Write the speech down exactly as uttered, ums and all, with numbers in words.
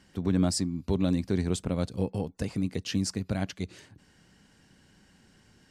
Tu budeme asi podľa niektorých rozprávať o, o technike čínskej práčky.